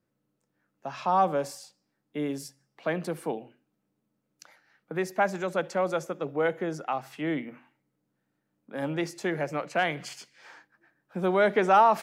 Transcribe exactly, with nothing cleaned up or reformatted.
The harvest is plentiful. But this passage also tells us that the workers are few. And this too has not changed. The workers are